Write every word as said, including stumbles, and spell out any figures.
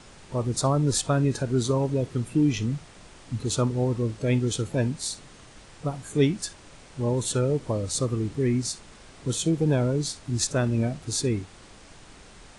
By the time the Spaniards had resolved their confusion into some order of dangerous offence, that fleet, well served by a southerly breeze, was through the Narrows and standing out to sea.